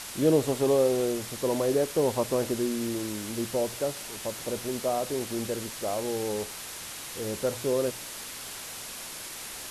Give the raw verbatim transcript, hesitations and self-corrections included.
Io non so se, lo, se te l'ho mai detto, ma ho fatto anche dei, dei podcast, ho fatto tre puntate in cui intervistavo eh, persone